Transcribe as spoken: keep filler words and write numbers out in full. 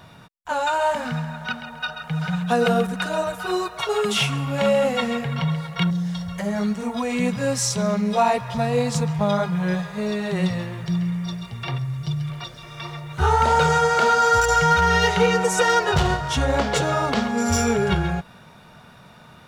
I love the colorful clothes she wears and the way the sunlight plays upon her hair. I hear the sound of a gentle word